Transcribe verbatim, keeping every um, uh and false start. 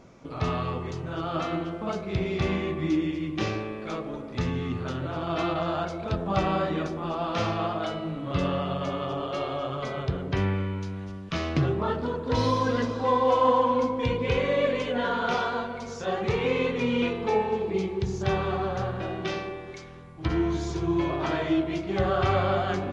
Awit ng pag-ibig, kabutihan at kapayapaan man. Nang matutunan kong pigilin ang sarili kong minsan, puso ay bigyan